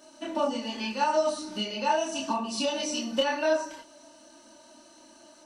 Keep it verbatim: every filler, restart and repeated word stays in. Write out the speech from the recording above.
de delegados, delegadas y comisiones internas